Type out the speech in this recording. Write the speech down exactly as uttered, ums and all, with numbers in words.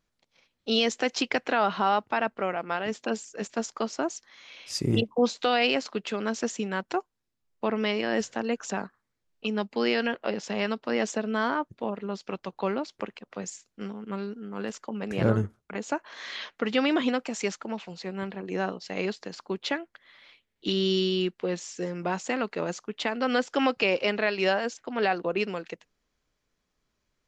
Y esta chica trabajaba para programar estas, estas cosas y Sí, justo ella escuchó un asesinato por medio de esta Alexa y no pudieron, o sea, ella no podía hacer nada por los protocolos porque pues no, no, no les convenía a la claro. empresa, pero yo me imagino que así es como funciona en realidad, o sea, ellos te escuchan y pues en base a lo que va escuchando, no es como que en realidad es como el algoritmo el que te